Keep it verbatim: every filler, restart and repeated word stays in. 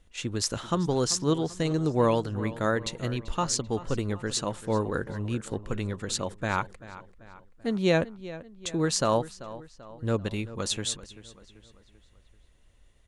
She was the humblest little thing in the world in regard to any possible putting of herself forward or needful putting of herself back. And yet, to herself, nobody was her superior.